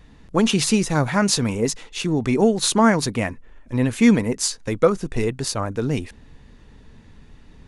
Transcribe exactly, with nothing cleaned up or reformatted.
When she sees how handsome he is, she will be all smiles again, and in a few minutes they both appeared beside the leaf.